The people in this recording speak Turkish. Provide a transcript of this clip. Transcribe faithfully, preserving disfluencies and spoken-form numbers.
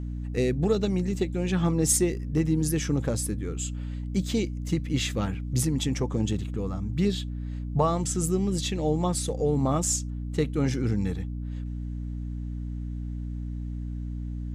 Ee, burada milli teknoloji hamlesi dediğimizde şunu kastediyoruz. İki tip iş var bizim için çok öncelikli olan. Bir, bağımsızlığımız için olmazsa olmaz teknoloji ürünleri.